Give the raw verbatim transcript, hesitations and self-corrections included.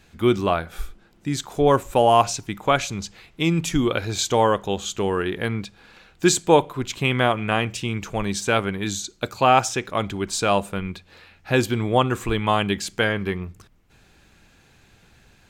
good life, these core philosophy questions into a historical story. And this book, which came out in nineteen twenty-seven, is a classic unto itself and has been wonderfully mind-expanding.